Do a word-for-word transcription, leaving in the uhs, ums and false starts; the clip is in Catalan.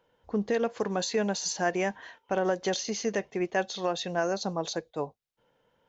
Conté la formació necessària per a l'exercici d'activitats relacionades amb el sector.